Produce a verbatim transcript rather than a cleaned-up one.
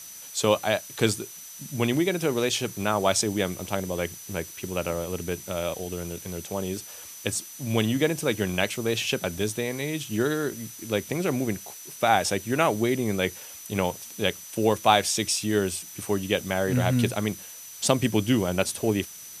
So I, because when we get into a relationship now, when I say we, I'm, I'm talking about like like people that are a little bit uh, older in their, in their twenties. It's when you get into like your next relationship at this day and age, you're like things are moving fast. Like you're not waiting in like, you know, like four, five, six years before you get married mm-hmm. or have kids. I mean, some people do, and that's totally